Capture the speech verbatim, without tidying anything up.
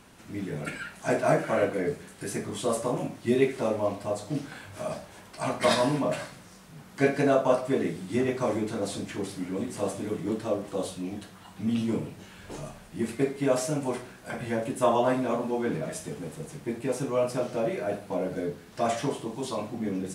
միլիարդ։ Այդ այդ պարագայում, տեսեք Ռուսաստանում երեք տարվա ընթացքում արտահանումը կրկնապատկվել է երեք հարյուր յոթանասունչորս միլիոնից հասնելով յոթ հարյուր տասնութ միլիոն։ Եվ պետք է ասեմ, որ իհարկե ծավալային առումով էլ է այստեղ մեծացել։ Պետք է ասել, որ անցյալ տարի այդ պարագայում տասնչորս տոկոս անկում է ունեցել